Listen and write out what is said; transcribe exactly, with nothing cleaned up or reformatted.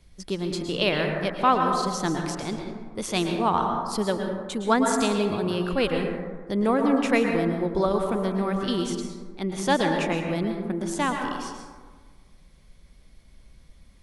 is given to the air, it follows, to some extent, the same law, so that to one standing on the equator, the northern trade wind will blow from the northeast, and the southern trade wind from the southeast.